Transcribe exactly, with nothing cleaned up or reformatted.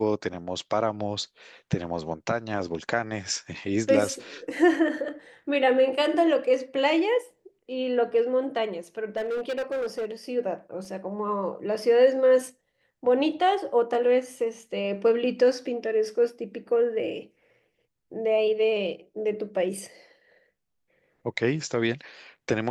Pacífico, tenemos páramos, tenemos montañas, volcanes, islas. Pues, mira, me encanta lo que es playas y lo que es montañas, pero también quiero conocer ciudad, o sea, como las ciudades más bonitas o tal vez este pueblitos pintorescos típicos de, de ahí de, de tu país. Ok, está bien. Tenemos